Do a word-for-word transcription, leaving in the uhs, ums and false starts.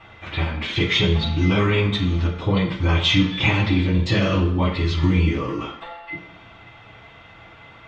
And fiction's blurring to the point that you can't even tell what is real.